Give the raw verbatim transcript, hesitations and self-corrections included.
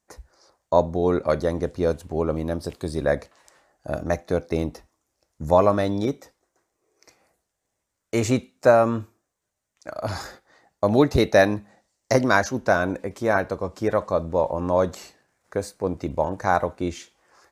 abból a gyenge piacból, ami nemzetközileg megtörtént, valamennyit. És itt um, a múlt héten egymás után kiálltak a kirakatba a nagy központi bankárok is,